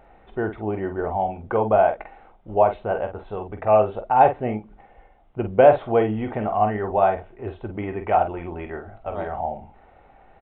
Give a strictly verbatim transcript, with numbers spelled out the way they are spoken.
spiritual leader of your home, go back, watch that episode, because I think the best way you can honor your wife is to be the godly leader of right. your home.